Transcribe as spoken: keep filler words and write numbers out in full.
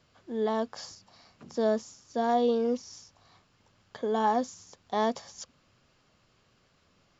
likes the science class at